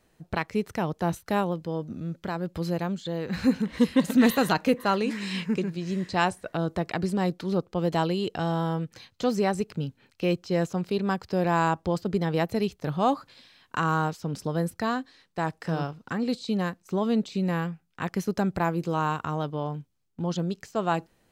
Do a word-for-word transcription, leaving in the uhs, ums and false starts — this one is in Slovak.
praktická otázka, lebo práve pozerám, že sme sa zakecali, keď vidím čas, tak aby sme aj tu zodpovedali. Čo s jazykmi? Keď som firma, ktorá pôsobí na viacerých trhoch a som slovenská, tak hm. angličtina, slovenčina, aké sú tam pravidlá, alebo môžem mixovať?